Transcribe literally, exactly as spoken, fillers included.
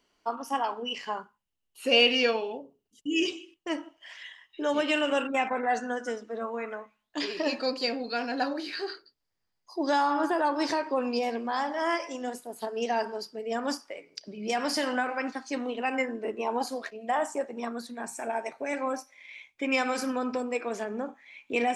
Vamos a la ouija. ¿Serio? Sí. Luego yo no dormía por las noches, pero bueno. ¿Y, y con quién jugaban a la ouija? Jugábamos a la ouija con mi hermana y nuestras amigas. Nos veníamos, vivíamos en una urbanización muy grande donde teníamos un gimnasio, teníamos una sala de juegos, teníamos un montón de cosas, ¿no? Y en las